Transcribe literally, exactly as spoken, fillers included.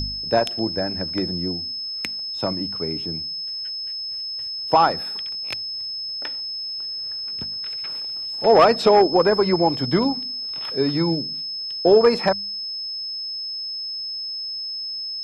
That would then have given you some equation five. All right, so whatever you want to do, uh, you always have